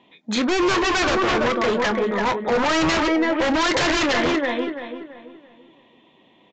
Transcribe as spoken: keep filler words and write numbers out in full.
自分のものだと思っていたものを思いな思いかけない。